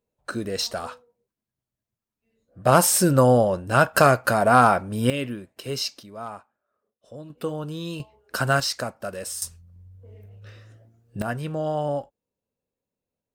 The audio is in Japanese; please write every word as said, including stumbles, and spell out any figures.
クでした。バスの中から見える景色は本当に悲しかったです。何も